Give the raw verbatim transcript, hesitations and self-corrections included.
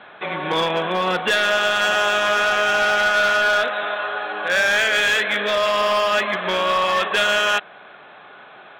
مادر ای وای مادر